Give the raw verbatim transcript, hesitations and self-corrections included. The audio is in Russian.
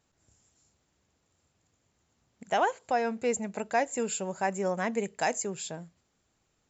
давай впоем песню про катюшу выходила на берег катюша